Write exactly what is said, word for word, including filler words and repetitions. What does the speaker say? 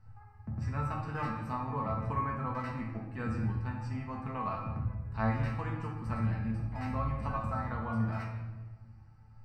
지난 삼 차전 부상으로 락커룸에 들어간 뒤 복귀하지 못한 지미 버틀러가 다행히 허리 쪽 부상이 아닌 엉덩이 타박상이라고 합니다.